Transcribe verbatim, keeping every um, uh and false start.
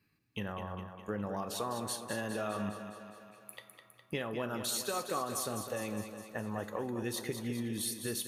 you know, um, written a lot of songs, and um, you know, when I'm stuck on something and I'm like, oh, this could use this